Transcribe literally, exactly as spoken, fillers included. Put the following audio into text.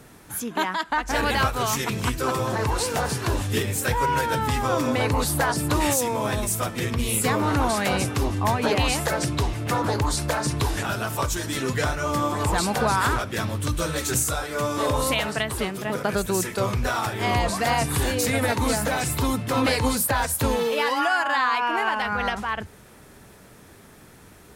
Sigla, facciamo dopo. Me gustas tu. Vieni, stai con noi dal vivo. Me gustas tu. Simo, Ellis, Fabio e Nico. Siamo noi. Oh yeah. Me gustas tu, no me gustas tu. Alla Foce di Lugano. Siamo qua. Abbiamo tutto il necessario. Sempre, sempre. Portato tutto. Eh beh, sì. Sì, me gustas tutto, me gustas tu. E allora, come va da quella parte?